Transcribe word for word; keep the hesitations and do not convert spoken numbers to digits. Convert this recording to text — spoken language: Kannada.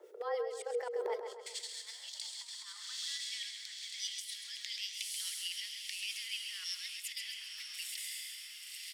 ಬಾಲ್ ವಿಶ್ವಕಪ್ ಬಲ